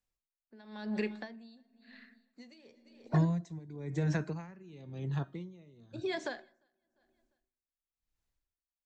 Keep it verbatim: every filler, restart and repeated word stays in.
kena maghrib tadi. Jadi kan Oh, cuma dua jam satu hari ya main H P-nya ya. iya,